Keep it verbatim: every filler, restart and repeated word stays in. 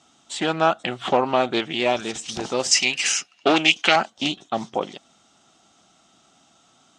Funciona en forma de viales de dosis única y ampolla.